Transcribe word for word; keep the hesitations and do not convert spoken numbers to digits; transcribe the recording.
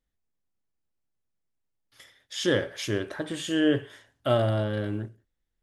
是是，他就是，嗯、